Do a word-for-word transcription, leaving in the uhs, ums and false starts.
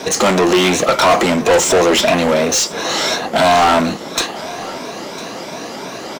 it's going to leave a copy in both folders anyways. Um,